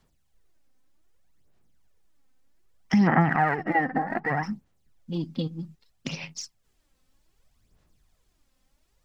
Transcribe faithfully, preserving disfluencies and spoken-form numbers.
อ่าอ่าอ่าอ่าอ่าดีจริง